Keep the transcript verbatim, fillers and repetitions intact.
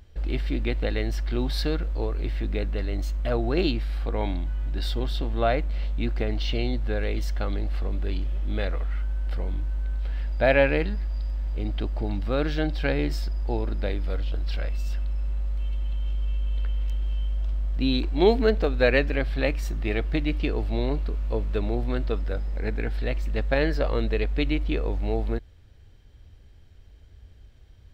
If you get the lens closer or if you get the lens away from the source of light, you can change the rays coming from the mirror from parallel into convergent rays or divergent rays. The movement of the red reflex, the rapidity of movement of the movement of the red reflex depends on the rapidity of movement